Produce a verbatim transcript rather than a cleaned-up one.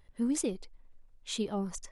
"Who is it?" she asked,